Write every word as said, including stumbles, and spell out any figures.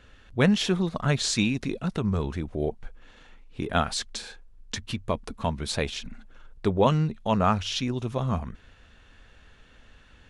"When shall I see the other Mouldiwarp?" he asked, to keep up the conversation. "The one on our shield of arms."